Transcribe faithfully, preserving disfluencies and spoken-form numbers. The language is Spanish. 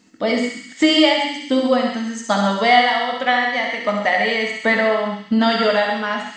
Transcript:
Pues sí, así estuvo. Entonces, cuando vea la otra, ya te contaré. Espero no llorar más.